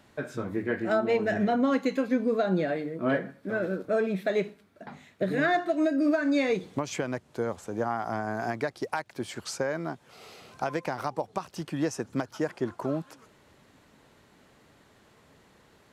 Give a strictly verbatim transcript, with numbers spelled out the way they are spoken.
Ah, mais maman était toujours gouvernier. Ouais. Euh, euh, il fallait rien pour me gouverner. Moi, je suis un acteur, c'est-à-dire un, un, un gars qui acte sur scène avec un rapport particulier à cette matière qu'est le conte.